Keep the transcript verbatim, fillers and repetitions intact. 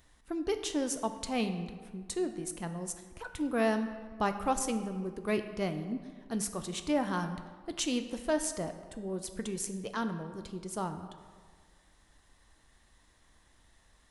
From bitches obtained from two of these kennels, Captain Graham, by crossing them with the Great Dane and Scottish Deerhound, achieved the first step towards producing the animal that he desired.